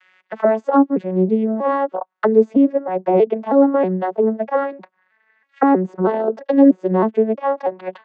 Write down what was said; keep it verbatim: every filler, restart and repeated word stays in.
The first opportunity you have, undeceive him, I beg, and tell him I am nothing of the kind. Franz smiled an instant after the Count entered.